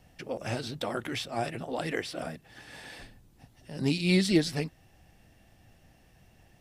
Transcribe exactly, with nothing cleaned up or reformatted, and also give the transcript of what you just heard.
It has a darker side and a lighter side. And the easiest thing